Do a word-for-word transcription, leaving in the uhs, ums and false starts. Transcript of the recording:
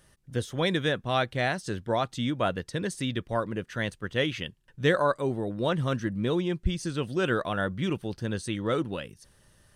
The Swain Event Podcast is brought to you by the Tennessee Department of Transportation. There are over one hundred million pieces of litter on our beautiful Tennessee roadways.